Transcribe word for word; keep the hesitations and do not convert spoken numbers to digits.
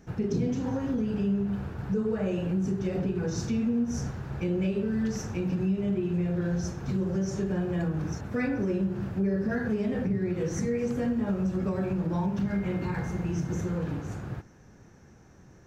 potentially leading the way in subjecting our students and neighbors and community members to a list of unknowns. Frankly, we are currently in a period of serious unknowns regarding the long-term impacts of these facilities.